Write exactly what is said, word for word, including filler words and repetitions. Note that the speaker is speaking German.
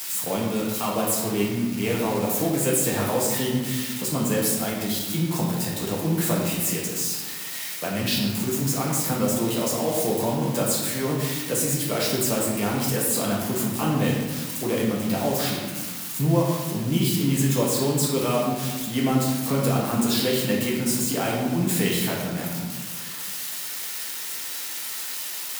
Freunde, Arbeitskollegen, Lehrer oder Vorgesetzte herauskriegen, dass man selbst eigentlich inkompetent oder unqualifiziert ist. Bei Menschen mit Prüfungsangst kann das durchaus auch vorkommen und dazu führen, dass sie sich beispielsweise gar nicht erst zu einer Prüfung anmelden oder immer wieder aufschieben. Nur um nicht in die Situation zu geraten, jemand könnte anhand des schlechten Ergebnisses die eigene Unfähigkeit bemerken.